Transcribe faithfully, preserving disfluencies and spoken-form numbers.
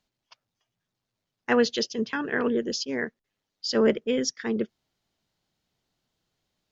I was just in town earlier this year, so it is kind of